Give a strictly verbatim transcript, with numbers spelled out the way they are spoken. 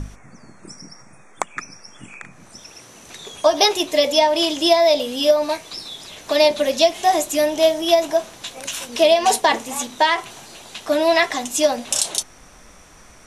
Hoy veintitrés de abril, Día del Idioma, con el proyecto Gestión de Riesgo, queremos participar con una canción.